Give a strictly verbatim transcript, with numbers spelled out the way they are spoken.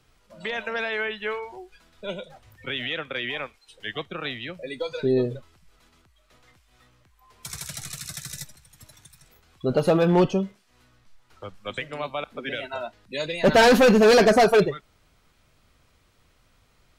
Bien, me la llevé yo. Revivieron, revivieron. El helicóptero revivió. Helicóptero, sí. Helicóptero. No te asomes mucho. No, no tengo más balas para tirar. No nada. Yo no tenía está nada. Al frente, se ve en la casa al frente.